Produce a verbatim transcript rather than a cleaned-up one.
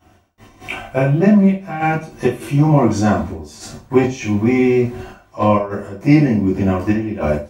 Uh, let me add a few more examples which we are dealing with in our daily life.